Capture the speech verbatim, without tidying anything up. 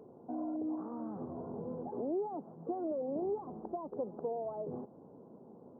Yes, Sherman, yes, that's a boy.